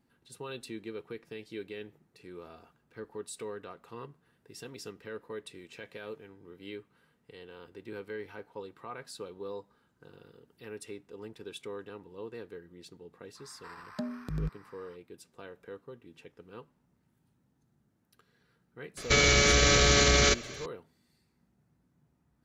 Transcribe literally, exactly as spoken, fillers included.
Just wanted to give a quick thank you again to uh, paracord store dot com. They sent me some paracord to check out and review, and uh, they do have very high quality products, so I will uh, annotate the link to their store down below. They have very reasonable prices, so uh, if you're looking for a good supplier of paracord, do check them out. Alright, so tutorial.